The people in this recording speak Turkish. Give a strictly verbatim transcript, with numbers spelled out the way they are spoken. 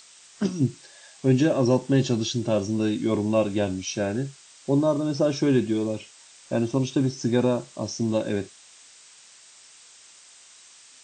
Önce azaltmaya çalışın tarzında yorumlar gelmiş yani. Onlar da mesela şöyle diyorlar. Yani sonuçta bir sigara aslında evet